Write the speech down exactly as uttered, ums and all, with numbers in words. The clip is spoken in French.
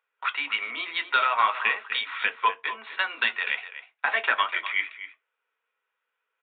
Coûtez des milliers de dollars en frais, puis vous faites pas une scène d'intérêt. Avec la banque Q.